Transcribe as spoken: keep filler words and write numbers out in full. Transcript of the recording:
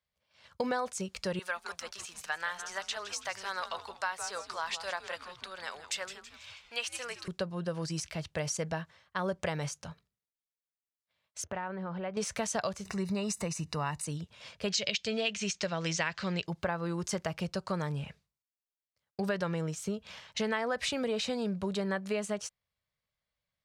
Umelci, ktorí v roku dvetisícdvanásť začali s tzv. Okupáciou kláštora pre kultúrne účely, nechceli túto budovu získať pre seba, ale pre mesto. Z právneho hľadiska sa ocitli v neistej situácii, keďže ešte neexistovali zákony upravujúce takéto konanie. Uvedomili si, že najlepším riešením bude nadviazať